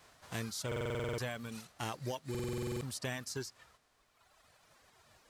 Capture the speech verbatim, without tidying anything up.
and so examine uh, what circumstances.